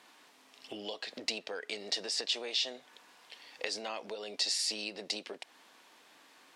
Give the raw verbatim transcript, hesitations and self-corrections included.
look deeper into the situation, is not willing to see the deeper